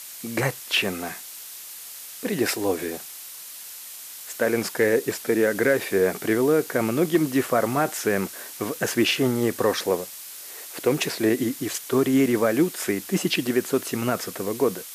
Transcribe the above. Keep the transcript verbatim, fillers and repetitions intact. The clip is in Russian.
Гатчина. Предисловие. Сталинская историография привела ко многим деформациям в освещении прошлого, в том числе и истории революции тысяча девятьсот семнадцатого года.